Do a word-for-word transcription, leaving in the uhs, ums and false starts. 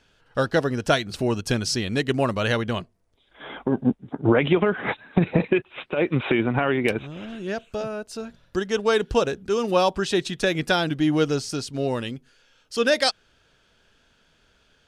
or covering the Titans for the Tennessean. Nick, good morning, buddy. How we doing? Regular? It's Titan season. How are you guys? Uh, yep, uh, it's a pretty good way to put it. Doing well. Appreciate you taking time to be with us this morning. So, Nick, I-